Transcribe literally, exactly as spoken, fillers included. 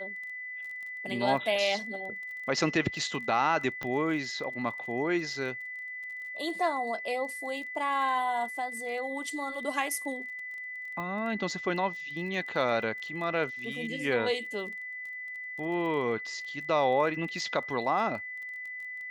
para Inglaterra. Nossa. Mas você não teve que estudar depois alguma coisa? Então, eu fui pra fazer o último ano do high school. Ah, então você foi novinha, cara. Que Fui com maravilha. dezoito. Putz, que da hora. E não quis ficar por lá?